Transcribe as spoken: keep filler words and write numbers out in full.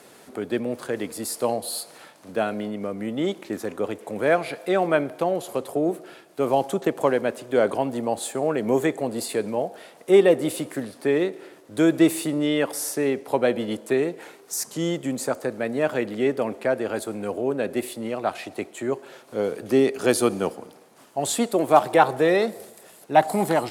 On peut démontrer l'existence d'un minimum unique, les algorithmes convergent, et en même temps, on se retrouve devant toutes les problématiques de la grande dimension, les mauvais conditionnements et la difficulté de définir ces probabilités, ce qui, d'une certaine manière, est lié, dans le cas des réseaux de neurones, à définir l'architecture des réseaux de neurones. Ensuite, on va regarder la convergence.